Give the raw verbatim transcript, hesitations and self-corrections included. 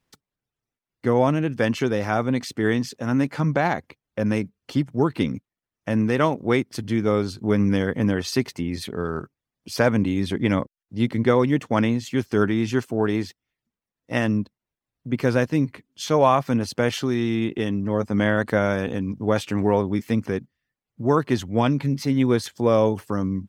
go on an adventure, they have an experience, and then they come back and they keep working. And they don't wait to do those when they're in their sixties or seventies, or, you know, you can go in your twenties, your thirties, your forties. And because I think so often, especially in North America and Western world, we think that work is one continuous flow from